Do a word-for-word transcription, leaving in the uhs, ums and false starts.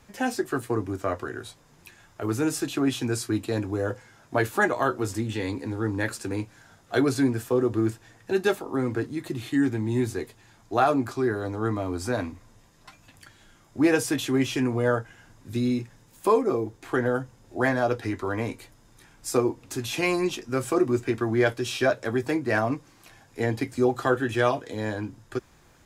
Fantastic for photo booth operators. I was in a situation this weekend where my friend Art was DJing in the room next to me. I was doing the photo booth in a different room, but you could hear the music loud and clear in the room I was in. We had a situation where the photo printer ran out of paper and ink. So to change the photo booth paper, we have to shut everything down and take the old cartridge out and put